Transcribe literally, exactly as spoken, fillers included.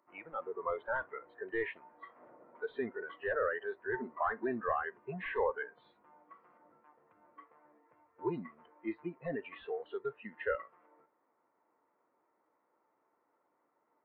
even under the most adverse conditions. The synchronous generators driven by WindDrive ensure this. Wind is the energy source of the future.